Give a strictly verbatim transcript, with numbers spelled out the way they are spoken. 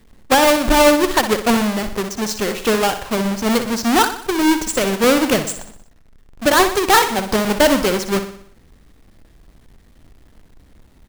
Well, well, you have your own methods, Mister Sherlock Holmes, and it was not for me to say a word against them. But I think I have done a better day's work